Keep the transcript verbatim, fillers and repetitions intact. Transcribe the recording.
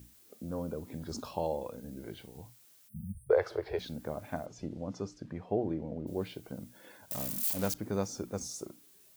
knowing that we can just call an individual. The expectation that God has. He wants us to be holy when we worship him. Um, and that's because that's, that's